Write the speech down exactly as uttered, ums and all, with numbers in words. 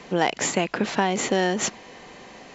like sacrifices,